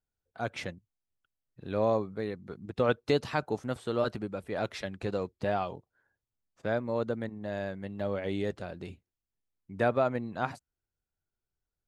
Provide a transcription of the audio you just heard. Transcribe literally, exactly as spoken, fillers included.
اكشن، اللي هو ب- ب- بتقعد تضحك وفي نفس الوقت بيبقى فيه اكشن كده وبتاع و- فاهم؟ هو ده من من نوعيتها دي. ده بقى من احسن.